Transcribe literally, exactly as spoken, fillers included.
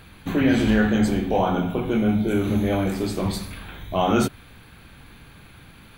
pre-engineer things that we bought and then put them into the mailing systems. Uh, this